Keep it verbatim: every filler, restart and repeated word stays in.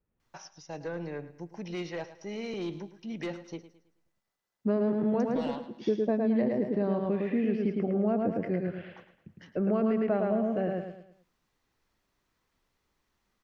parce que ça donne euh, beaucoup de légèreté et beaucoup de liberté. Ben, moi, Voilà. ce- cette famille-là, c'était un refuge aussi pour moi parce que moi, mes parents, ça,